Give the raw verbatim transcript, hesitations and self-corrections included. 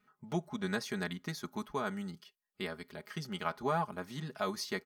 beaucoup de nationalités se côtoient à Munich, et avec la crise migratoire, la ville a aussi